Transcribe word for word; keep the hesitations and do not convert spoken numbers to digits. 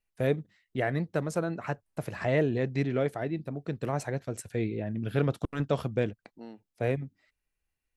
فاهم؟ يعني انت مثلا حتى في الحياه اللي هي الديلي لايف عادي، انت ممكن تلاحظ حاجات فلسفيه يعني من غير ما تكون انت واخد بالك. مم. فاهم؟